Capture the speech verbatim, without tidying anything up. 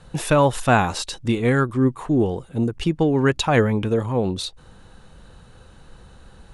fell fast, the air grew cool, and the people were retiring to their homes.